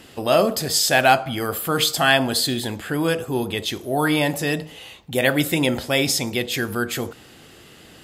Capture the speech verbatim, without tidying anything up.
below to set up your first time with Susan Pruitt, who will get you oriented, get everything in place, and get your virtual